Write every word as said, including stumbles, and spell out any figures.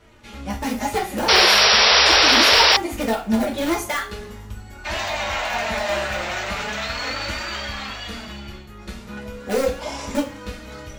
やっぱりバスはすごいです。ちょっと苦しかったんですけど登りきりました。